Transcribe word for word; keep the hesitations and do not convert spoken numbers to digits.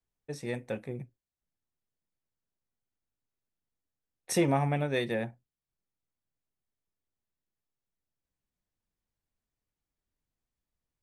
Se sienta, ok. Sí, más o menos de ella.